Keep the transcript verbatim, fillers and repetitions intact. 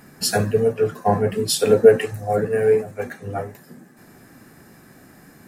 A sentimental comedy celebrating ordinary American life.